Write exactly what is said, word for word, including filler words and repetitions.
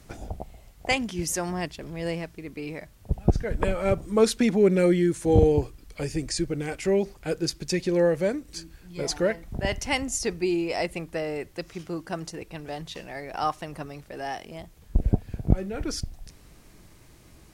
Thank you so much. I'm really happy to be here. That's great. Now, uh, most people would know you for, I think, Supernatural at this particular event. Yeah, that's correct? That tends to be, I think, the, the people who come to the convention are often coming for that, yeah. I noticed